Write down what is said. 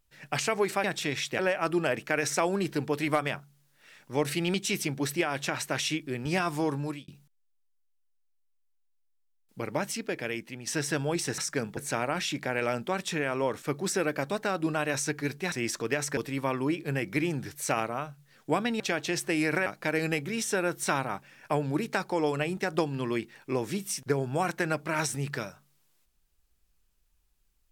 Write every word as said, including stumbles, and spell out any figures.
Așa voi face aceștia, ale adunări care s-au unit împotriva mea. Vor fi nimiciți în pustia aceasta și în ea vor muri. Bărbații pe care îi trimisese Moise să scămpă țara și care la întoarcerea lor făcuseră ca toată adunarea să cârtea, să îi scodească împotriva lui, înegrind țara, oamenii ce acestei rea, care înegriseră țara, au murit acolo înaintea Domnului, loviți de o moarte năpraznică.